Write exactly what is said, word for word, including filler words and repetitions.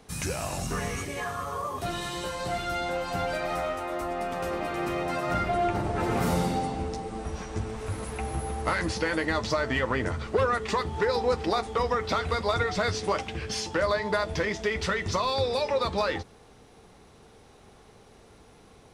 Down Radio. I'm standing outside the arena, where a truck filled with leftover chocolate letters has flipped, spilling the tasty treats all over the place.